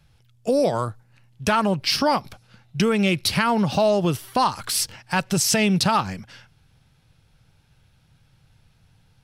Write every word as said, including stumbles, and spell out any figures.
or Donald Trump doing a town hall with Fox at the same time.